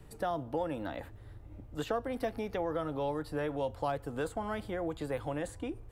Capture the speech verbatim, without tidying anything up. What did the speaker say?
style boning knife. The sharpening technique that we're going to go over today will apply to this one right here, which is a Honeski.